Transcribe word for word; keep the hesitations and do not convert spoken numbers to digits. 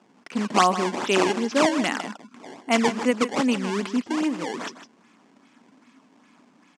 can call his jade his own now, and exhibit any mood he pleases.